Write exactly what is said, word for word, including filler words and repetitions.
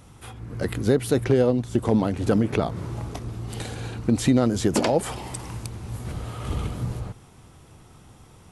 selbsterklärend, sie kommen eigentlich damit klar. Benzinhahn ist jetzt auf.